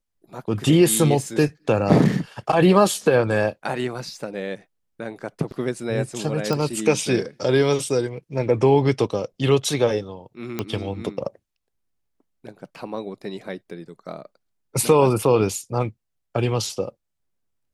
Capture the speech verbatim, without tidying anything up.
こう Mac で ディーエス 持って ディーエス ったら、ありましたよね。ありましたね。なんか特別なやつめちゃめちゃもらえるシ懐かしい。リーズ。あります、あります。なんか道具とか、色違いのうんうんポケモンうん。とか。なんか卵手に入ったりとか、なんかそうです、そうです。なん、ありました。